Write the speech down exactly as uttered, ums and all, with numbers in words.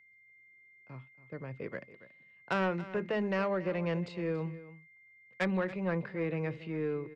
Oh, they're my favorite. Um, but then now we're getting into, I'm working on creating a few